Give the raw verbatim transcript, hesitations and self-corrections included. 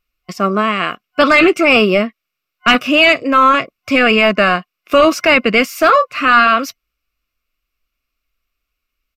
It's a lie. But let me tell you, I can't not tell you the full scope of this. Sometimes